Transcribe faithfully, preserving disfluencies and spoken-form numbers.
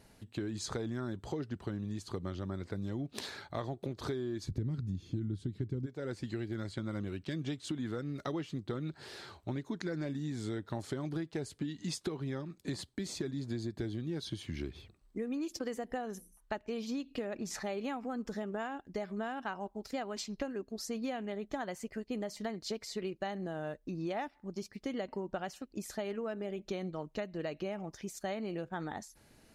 israélien et proche du Premier ministre Benjamin Netanyahou a rencontré, c'était mardi, le secrétaire d'État à la sécurité nationale américaine, Jake Sullivan, à Washington. On écoute l'analyse qu'en fait André Caspi, historien et spécialiste des États-Unis à ce sujet. Le ministre des Affaires stratégiques israélien Ron Dermer a rencontré à Washington le conseiller américain à la sécurité nationale Jake Sullivan euh, hier pour discuter de la coopération israélo-américaine dans le cadre de la guerre entre Israël et le Hamas.